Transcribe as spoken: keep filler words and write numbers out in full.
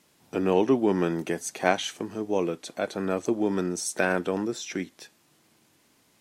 An older woman gets cash from her wallet at another woman 's stand on the street.